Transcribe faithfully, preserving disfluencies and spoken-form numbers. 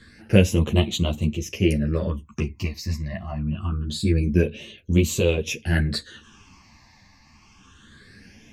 personal connection, I think, is key in a lot of big gifts, isn't it? I mean, I'm assuming that research and